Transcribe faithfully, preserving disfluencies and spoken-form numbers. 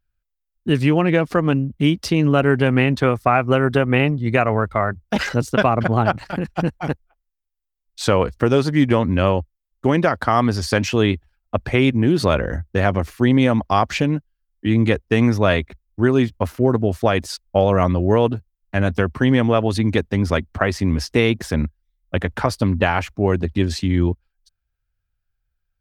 if you want to go from an eighteen letter domain to a five letter domain, you got to work hard. That's the bottom line. So for those of you who don't know, going dot com is essentially a paid newsletter. They have a freemium option where you can get things like really affordable flights all around the world. And at their premium levels, you can get things like pricing mistakes and like a custom dashboard that gives you